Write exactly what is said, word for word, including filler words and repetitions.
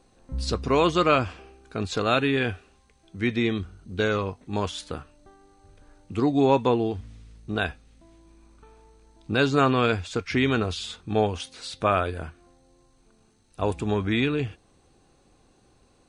Sa prozora kancelarije vidim deo mosta. Drugu obalu ne. Neznano je sa čime nas most spaja. Automobili,